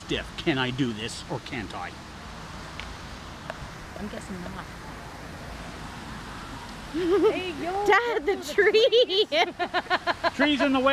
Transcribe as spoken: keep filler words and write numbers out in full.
stiff. Can I do this or can't I? I'm guessing not. Hey, yo. Dad, the tree! Tree's in the way.